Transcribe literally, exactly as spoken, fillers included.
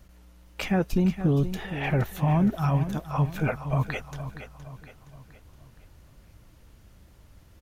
Kathleen pulled her phone out of her pocket.